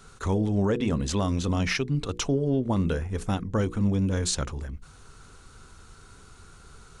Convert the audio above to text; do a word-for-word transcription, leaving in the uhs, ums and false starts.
Cold already on his lungs, and I shouldn't at all wonder if that broken window settled him.